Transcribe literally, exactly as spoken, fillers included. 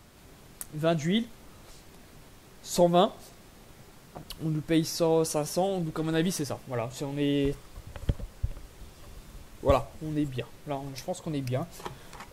vingt d'huile, cent vingt. On nous paye cent, cinq cents, donc à mon avis c'est ça. Voilà, si on est... Voilà, on est bien. Là, je pense qu'on est bien.